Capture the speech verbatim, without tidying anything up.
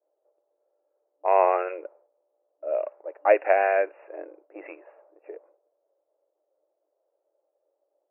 on uh, like iPads and P Cs and shit.